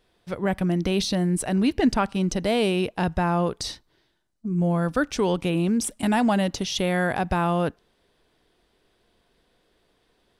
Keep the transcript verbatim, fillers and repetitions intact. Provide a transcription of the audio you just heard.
recommendations. And we've been talking today about more virtual games, and I wanted to share about